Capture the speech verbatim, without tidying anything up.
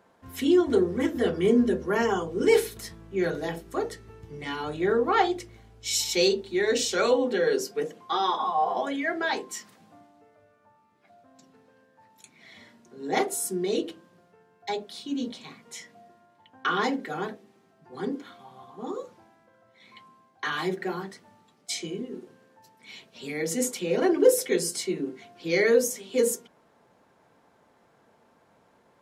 Feel the rhythm in the ground. Lift your left foot, now your right. Shake your shoulders with all your might. Let's make a kitty cat. I've got one paw. I've got two. Here's his tail and whiskers too. Here's his